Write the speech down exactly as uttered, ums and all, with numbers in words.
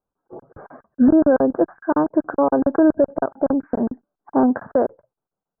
"We were just trying to draw a little bit of attention," Hank said.